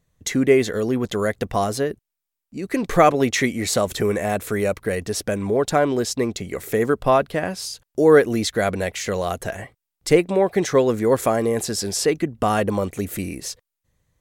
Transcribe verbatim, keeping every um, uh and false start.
two days early with direct deposit, you can probably treat yourself to an ad-free upgrade to spend more time listening to your favorite podcasts, or at least grab an extra latte. Take more control of your finances and say goodbye to monthly fees.